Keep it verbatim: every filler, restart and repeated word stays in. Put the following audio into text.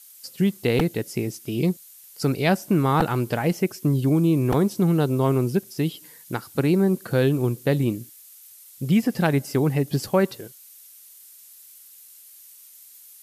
Street Day, der C S D, zum ersten Mal am dreißigsten Juni neunzehnhundertneunundsiebzig nach Bremen, Köln und Berlin. Diese Tradition hält bis heute.